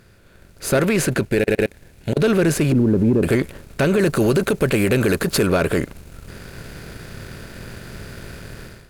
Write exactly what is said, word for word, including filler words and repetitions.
சர்வீஸுக்கு பிறகு முதல் வரிசையில் உள்ள வீரர்கள் தங்களுக்கு ஒதுக்கப்பட்ட இடங்களுக்கு செல்வார்கள்.